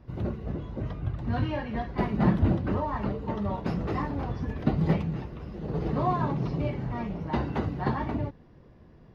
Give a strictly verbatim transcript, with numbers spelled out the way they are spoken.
乗り降りの際はドア横のボタンを押してください。ドアを閉める際には周りの